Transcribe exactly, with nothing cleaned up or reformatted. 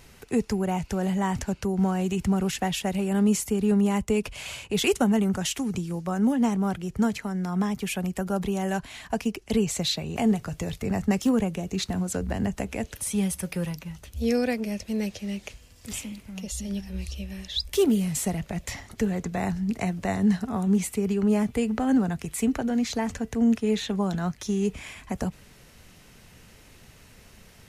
öt órától látható majd itt Marosvásárhelyen a Misztériumjáték, és itt van velünk a stúdióban Molnár Margit, Nagy Hanna, Mátyus Anita, Gabriella, akik részesei ennek a történetnek. Jó reggelt, Isten hozott benneteket! Sziasztok, jó reggelt! Jó reggelt mindenkinek! Köszönjük, Köszönjük a meghívást! Ki milyen szerepet tölt be ebben a Misztériumjátékban? Van, akit színpadon is láthatunk, és van, aki hát a